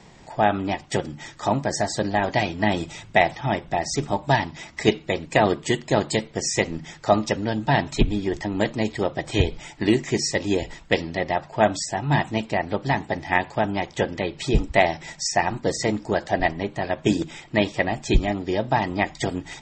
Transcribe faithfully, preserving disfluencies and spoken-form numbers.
ความยากจนของประชาชนลาวได้ในแปดร้อยแปดสิบหกบ้านคิดเป็น เก้าจุดเก้าเจ็ดเปอร์เซ็นต์ ของจำนวนบ้านที่มีอยู่ทั้งหมดในทั่วประเทศหรือคิดเฉลี่ยเป็นระดับความสามารถในการลบล้างปัญหาความยากจนได้เพียงแต่ สามเปอร์เซ็นต์ กว่าเท่านั้นในแต่ละปีในขณะที่ยังเหลือบ้านยากจน